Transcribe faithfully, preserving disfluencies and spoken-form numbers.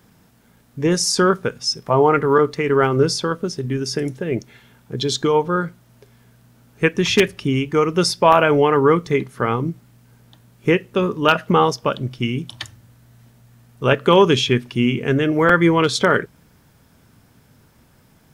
This surface, if I wanted to rotate around this surface, I'd do the same thing. I just go over, hit the shift key, go to the spot I want to rotate from, hit the left mouse button key, let go of the shift key, and then wherever you want to start.